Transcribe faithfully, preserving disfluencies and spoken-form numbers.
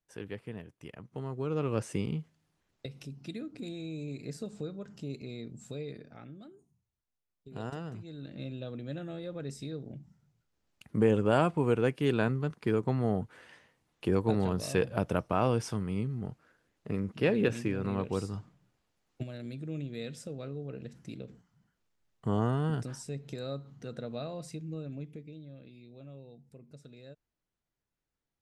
Es el viaje en el tiempo, me acuerdo, algo así. Es que creo que eso fue porque eh, fue Ant-Man. Y cachaste Ah, que en, en la primera no había aparecido, po. ¿verdad? Pues verdad que el Ant-Man quedó como, quedó como ence- Atrapado atrapado, eso mismo. ¿En qué en el había sido? No me microuniverso. acuerdo. Como en el microuniverso o algo por el estilo. Ah, Entonces quedó atrapado siendo de muy pequeño y bueno, por casualidad.